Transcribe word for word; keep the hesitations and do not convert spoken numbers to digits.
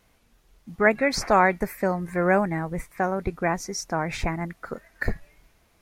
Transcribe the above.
Breger starred the film "Verona" with fellow Degrassi star Shannon Kook.